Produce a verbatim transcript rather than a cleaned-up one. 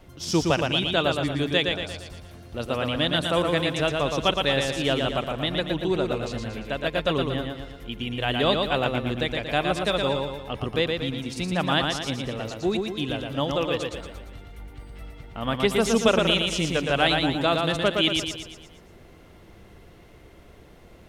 Supernit a les biblioteques. L'esdeveniment està organitzat pel Super tres i el Departament de Cultura de la Generalitat de Catalunya i tindrà lloc a la Biblioteca Carles Cardó el proper vint-i-cinc de maig entre les vuit i les nou del vespre. Amb aquesta Supernit s'intentarà inculcar als més petits